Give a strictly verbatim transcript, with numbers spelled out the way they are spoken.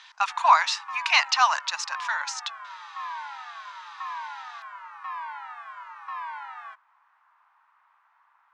Of course, you can't tell it just at first.